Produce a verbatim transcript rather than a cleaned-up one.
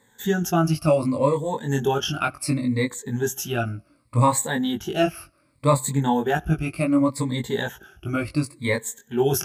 vierundzwanzigtausend Euro in den deutschen Aktienindex investieren. Du hast einen E T F, du hast die genaue Wertpapierkennnummer zum E T F, du möchtest jetzt loslegen.